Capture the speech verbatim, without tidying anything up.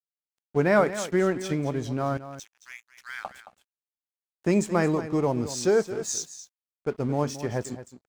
We're now experiencing what is known as drought. Things may look good on the surface, but the moisture hasn't